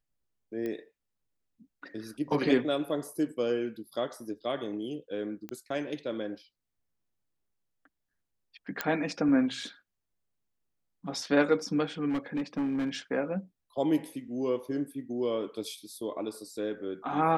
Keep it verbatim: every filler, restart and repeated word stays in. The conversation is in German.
Nee. Ich gebe dir okay. direkt einen Anfangstipp, weil du fragst diese Frage nie. Ähm, du bist kein echter Mensch. Ich bin kein echter Mensch. Was wäre zum Beispiel, wenn man kein echter Mensch wäre? Comicfigur, Filmfigur, das ist so alles dasselbe. Ah,